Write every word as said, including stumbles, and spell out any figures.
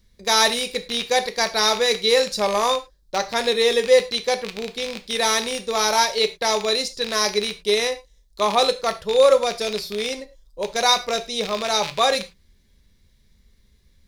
गाड़ीक टिकट कटाबै गेल छलहुँ तखन रेलवे टिकट बुकिंग किरानी द्वारा एकटा वरिष्ठ नागरिक के कहल कठोर वचन सुनि ओकरा प्रति हमरा बड़